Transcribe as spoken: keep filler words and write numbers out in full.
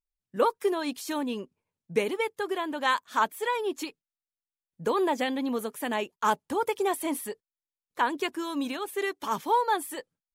ロックの生き証人ベルベットグランドが初来日。どんなジャンルにも属さない圧倒的なセンス、観客を魅了するパフォーマンス。